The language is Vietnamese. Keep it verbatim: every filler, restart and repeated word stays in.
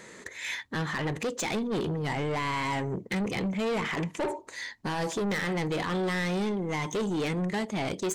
À, hoặc là một cái trải nghiệm gọi là anh cảm thấy là hạnh phúc. À, khi mà anh làm việc online á, là cái gì anh có thể chia